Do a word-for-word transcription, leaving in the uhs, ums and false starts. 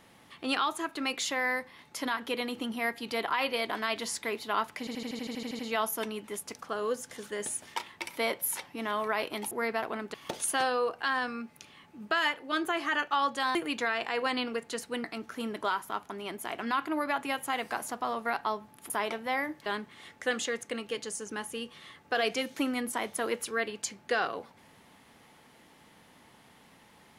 And you also have to make sure to not get anything here. If you did, I did, and I just scraped it off because you also need this to close because this fits, you know, right, and worry about it when I'm done. So, um, but once I had it all done, completely dry, I went in with just winter and cleaned the glass off on the inside. I'm not going to worry about the outside. I've got stuff all over it, all side of there done because I'm sure it's going to get just as messy. But I did clean the inside, so it's ready to go.